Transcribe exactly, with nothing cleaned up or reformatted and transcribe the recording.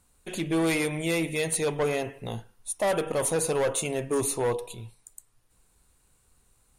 Języki były jej mniej więcej obojętne. Stary profesor łaciny był słodki.